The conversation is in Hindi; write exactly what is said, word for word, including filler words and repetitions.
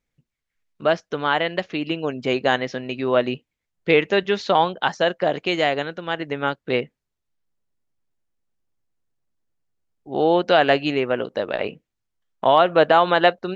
बस तुम्हारे अंदर फीलिंग होनी चाहिए गाने सुनने की वो वाली। फिर तो जो सॉन्ग असर करके जाएगा ना तुम्हारे दिमाग पे, वो तो अलग ही लेवल होता है भाई। और बताओ मतलब तुम